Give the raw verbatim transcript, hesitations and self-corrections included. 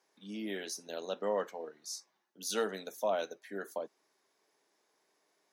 years in their laboratories, observing the fire that purified